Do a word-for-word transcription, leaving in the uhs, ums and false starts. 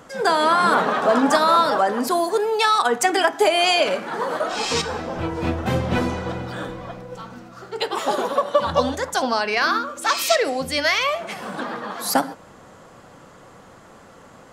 나 완전 완소 훈녀 얼짱들 같아. 언제적 말이야? 쌉소리 오지네? 쌉?